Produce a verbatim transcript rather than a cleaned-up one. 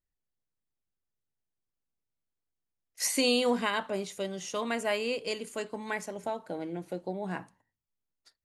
Sim, o Rapa, a gente foi no show, mas aí ele foi como Marcelo Falcão, ele não foi como o Rapa.